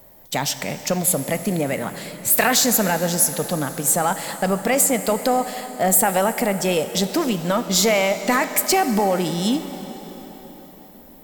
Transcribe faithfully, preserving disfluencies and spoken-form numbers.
ťažké, čomu som predtým neverila. Strašne som rada, že si toto napísala, lebo presne toto sa veľakrát deje. Že tu vidno, že tak ťa bolí,